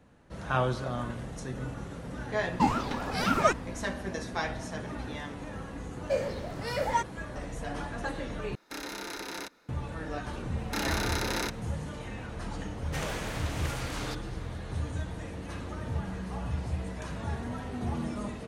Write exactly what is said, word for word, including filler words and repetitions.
How's um sleeping? Good. Except for this five to seven p m seven. That's actually great. We're lucky.